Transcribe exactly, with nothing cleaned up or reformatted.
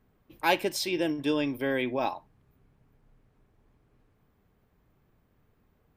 I could see them doing very well.